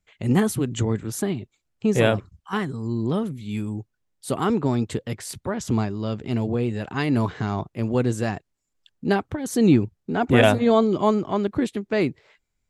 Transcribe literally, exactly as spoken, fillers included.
And that's what George was saying. He's yeah. like, I love you, so I'm going to express my love in a way that I know how. And what is that? Not pressing you, not pressing yeah. you on, on, on the Christian faith.